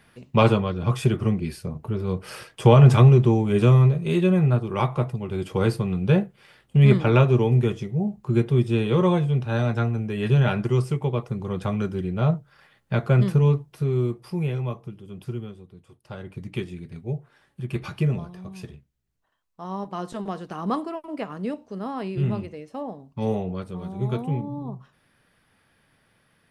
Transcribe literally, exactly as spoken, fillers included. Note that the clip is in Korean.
맞아, 맞아. 확실히 그런 게 있어. 그래서 좋아하는 장르도 예전, 예전에는 나도 락 같은 걸 되게 좋아했었는데, 좀 이게 음, 발라드로 옮겨지고, 그게 또 이제 여러 가지 좀 다양한 장르인데, 예전에 안 들었을 것 같은 그런 장르들이나, 약간 음. 트로트 풍의 음악들도 좀 들으면서도 좋다, 이렇게 느껴지게 되고, 이렇게 바뀌는 것 같아, 아, 확실히. 아, 맞아, 맞아. 나만 그런 게 아니었구나. 이 음악에 음, 대해서. 어, 맞아, 맞아. 그러니까 좀, 아,